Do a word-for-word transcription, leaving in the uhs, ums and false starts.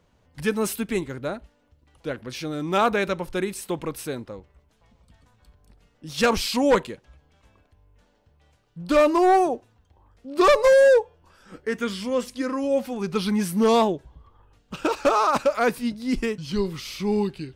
Где-то на ступеньках, да? Так, пацаны, надо это повторить сто процентов. Я в шоке. Да ну! Да ну! Это жесткий рофл, я даже не знал. Офигеть! Я в шоке.